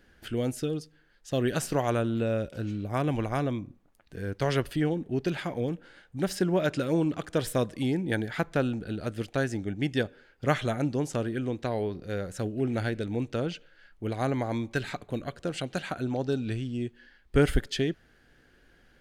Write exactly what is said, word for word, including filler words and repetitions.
انفلونسرز صاروا يأثروا على العالم والعالم تعجب فيهم وتلحقهم بنفس الوقت، لقون أكتر صادقين. يعني حتى الادفيرتايزنج والميديا راح لعندهم، صار يقول لهم تعالوا سوقوا لنا هيدا المنتج، والعالم عم تلحقكم أكتر، مش عم تلحق الموديل اللي هي بيرفكت شيب.